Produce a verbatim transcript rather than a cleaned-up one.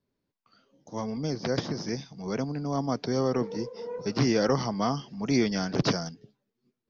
Kuva mu mezi ashize umubare munini w'amato y'abarobyi yagiye arohama muri iyo nyanja cyane